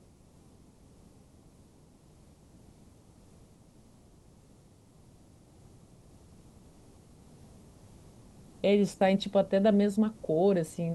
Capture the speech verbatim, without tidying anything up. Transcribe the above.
Eles saem, tipo, até da mesma cor, assim.